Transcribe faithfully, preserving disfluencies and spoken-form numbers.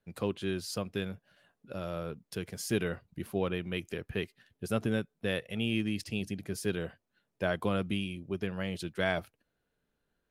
and coaches something uh, to consider before they make their pick. There's nothing that, that any of these teams need to consider that are going to be within range to draft